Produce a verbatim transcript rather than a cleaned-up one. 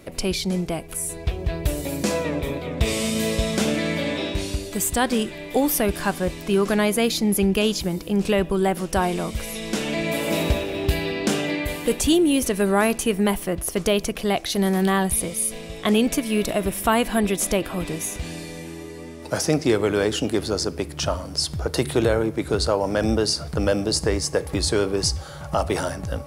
Adaptation Index. The study also covered the organisation's engagement in global level dialogues. The team used a variety of methods for data collection and analysis and interviewed over five hundred stakeholders. I think the evaluation gives us a big chance, particularly because our members, the member states that we service, are behind them.